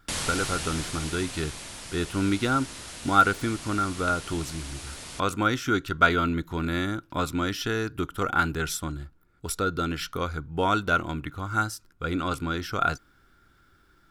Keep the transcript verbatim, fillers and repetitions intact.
مختلف از دانشمندایی که بهتون میگم معرفی میکنم و توضیح میدم. آزمایشی که بیان میکنه آزمایش دکتر اندرسونه، استاد دانشگاه بال در آمریکا هست و این آزمایش رو از